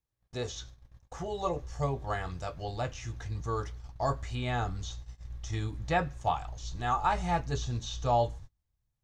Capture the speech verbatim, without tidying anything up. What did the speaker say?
this cool little program that will let you convert R P Ms to D E B files. Now, I had this installed